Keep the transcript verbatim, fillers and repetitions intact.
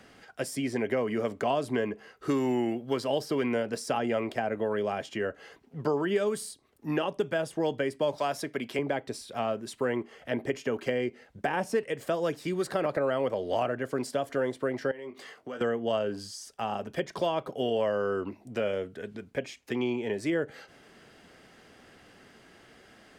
a season ago. You have Gausman, who was also in the, the Cy Young category last year. Berríos, not the best World Baseball Classic, but he came back to uh, the spring and pitched okay. Bassett, it felt like he was kind of knocking around with a lot of different stuff during spring training, whether it was uh, the pitch clock or the, the pitch thingy in his ear.